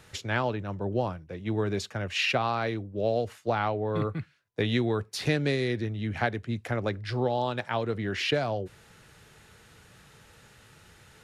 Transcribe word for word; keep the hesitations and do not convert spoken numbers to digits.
personality, number one, that you were this kind of shy wallflower, that you were timid and you had to be kind of like drawn out of your shell.